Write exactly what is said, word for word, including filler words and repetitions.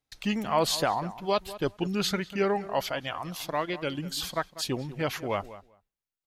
ging aus der Antwort der Bundesregierung auf eine Anfrage der Linksfraktion hervor.